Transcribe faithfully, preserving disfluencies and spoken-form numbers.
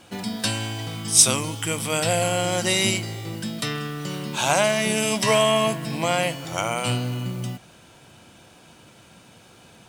So cruelly, how you broke my heart.